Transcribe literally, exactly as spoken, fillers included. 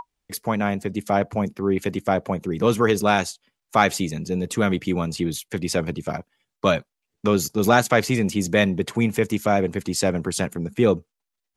point nine, fifty-five point three, fifty-five point three. Those were his last five seasons. In the two M V P ones, he was fifty-seven, fifty-five. But those those last five seasons, he's been between fifty-five and fifty-seven percent from the field.